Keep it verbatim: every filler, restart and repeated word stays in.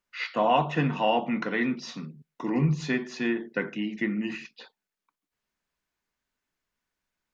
Staaten haben Grenzen, Grundsätze dagegen nicht.